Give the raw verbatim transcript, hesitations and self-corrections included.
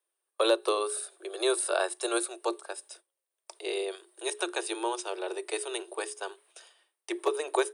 Hola a todos, bienvenidos a Este No Es Un Podcast. Eh, en esta ocasión vamos a hablar de qué es una encuesta, tipos de encuestas